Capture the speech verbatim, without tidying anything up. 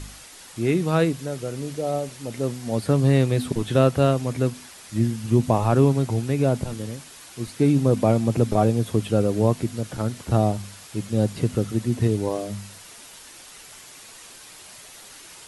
यही भाई, इतना गर्मी का मतलब मौसम है, मैं सोच रहा था मतलब जिस जो पहाड़ों में घूमने गया था मैंने, उसके ही मैं बा, मतलब बारे में सोच रहा था, वह कितना ठंड था, इतने अच्छे प्रकृति थे वह।